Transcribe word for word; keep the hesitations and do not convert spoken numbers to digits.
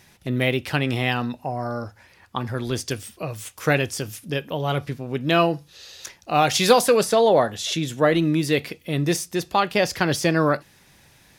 and Maddie Cunningham are on her list of, of credits of that a lot of people would know. Uh, she's also a solo artist. She's writing music, and this this podcast kind of center